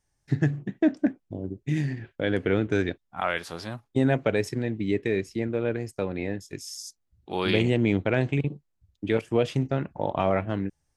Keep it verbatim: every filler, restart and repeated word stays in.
Vale, vale, pregunta yo. A ver, socio. ¿Quién aparece en el billete de cien dólares estadounidenses? Uy, ¿Benjamin Franklin, George Washington o Abraham